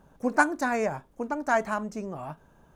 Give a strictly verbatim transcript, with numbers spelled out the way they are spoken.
คุณตั้งใจอ่ะคุณตั้งใจทำจริงเหรอ